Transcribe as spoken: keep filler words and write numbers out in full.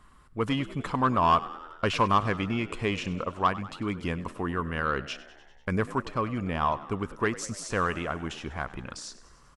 Whether you can come or not, I shall not have any occasion of writing to you again before your marriage, and therefore tell you now that with great sincerity I wish you happiness.